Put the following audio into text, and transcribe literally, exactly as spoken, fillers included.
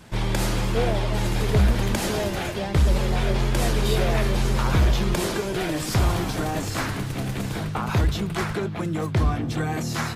I heard you were good when you're undressed.